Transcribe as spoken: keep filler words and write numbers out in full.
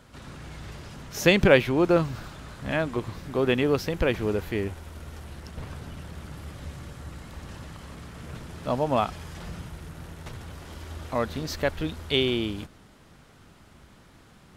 Sempre ajuda. É, Golden Eagle sempre ajuda, filho. Então vamos lá. Our team's capturing A.